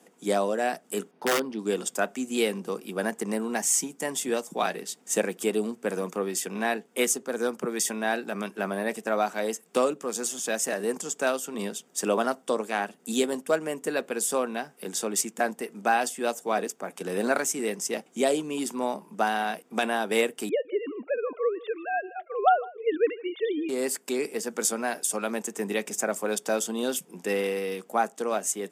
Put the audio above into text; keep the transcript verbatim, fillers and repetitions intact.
y ahora el cónyuge lo está pidiendo y van a tener una cita en Ciudad Juárez, se requiere un perdón provisional. Ese perdón provisional, la, la manera que trabaja es, todo el proceso se hace adentro de Estados Unidos, se lo van a otorgar y eventualmente la persona, el solicitante, va a Ciudad Juárez para que le den la residencia y ahí mismo va, van a ver que ya es que esa persona solamente tendría que estar afuera de Estados Unidos de cuatro a siete